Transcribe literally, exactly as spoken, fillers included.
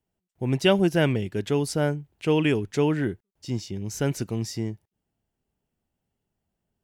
我们将会在每个周三、周六、周日进行三次更新。